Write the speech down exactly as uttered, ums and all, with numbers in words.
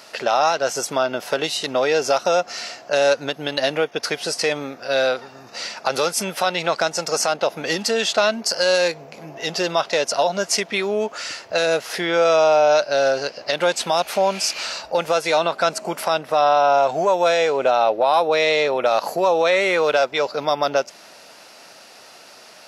Klar, das ist mal eine völlig neue Sache äh, mit einem Android-Betriebssystem. Äh, ansonsten fand ich noch ganz interessant auf dem Intel-Stand. Äh, Intel macht ja jetzt auch eine C P U äh, für äh, Android-Smartphones. Und was ich auch noch ganz gut fand, war Huawei oder Huawei oder Huawei oder wie auch immer man das